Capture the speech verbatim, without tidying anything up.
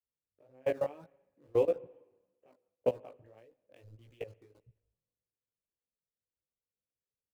Pereira Road, Tuck Poh Tuck Drive, and D B S Building.